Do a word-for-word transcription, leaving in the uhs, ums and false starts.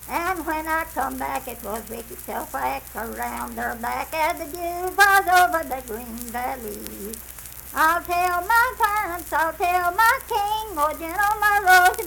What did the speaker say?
And when I come back, it was Ricky Selfax around her back as the dew was over the green valleys. I'll tell my parents, I'll tell my king, oh gentle my rose.